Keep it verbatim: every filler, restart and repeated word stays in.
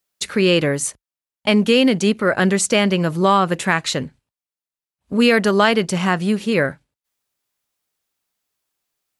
creators and gain a deeper understanding of law of attraction. We are delighted to have you here.